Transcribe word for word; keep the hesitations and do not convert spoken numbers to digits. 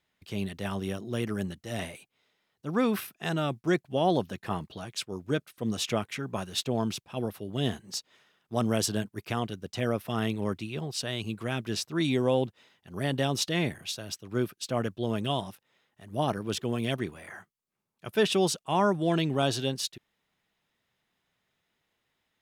Hurricane Idalia later in the day. The roof and a brick wall of the complex were ripped from the structure by the storm's powerful winds. One resident recounted the terrifying ordeal, saying he grabbed his three-year-old and ran downstairs as the roof started blowing off and water was going everywhere. Officials are warning residents to